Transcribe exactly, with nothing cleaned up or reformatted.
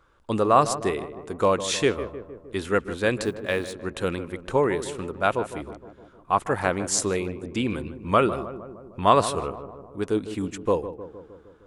On the last day, the god Shiva is represented as returning victorious from the battlefield after having slain the demon Malla, Malasura, with a huge bow.